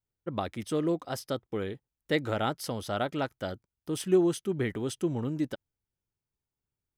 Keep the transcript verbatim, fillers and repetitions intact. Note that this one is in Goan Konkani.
बाकीचो लोक आसतात पळय, ते घरांत संवसाराक लागतात, तसल्यो वस्तू भेटवस्तू म्हणून दितात.